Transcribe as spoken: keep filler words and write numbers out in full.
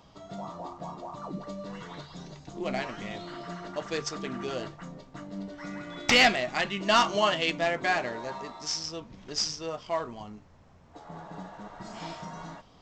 Ooh, an item game. Hopefully it's something good. Damn it! I do not want Hey Batter Batter. That it, this is a this is a hard one.